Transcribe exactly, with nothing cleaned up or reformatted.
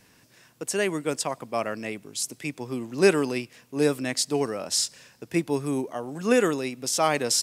But today we're going to talk about our neighbors, the people who literally live next door to us, the people who are literally beside us